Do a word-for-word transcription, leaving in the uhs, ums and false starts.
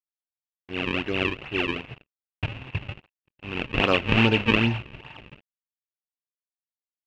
And we're going to I'm going to add a limit again.